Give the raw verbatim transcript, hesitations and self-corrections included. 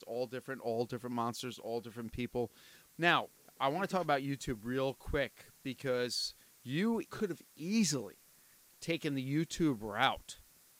all different, all different monsters, all different people. Now, I want to talk about YouTube real quick because you could have easily taken the YouTube route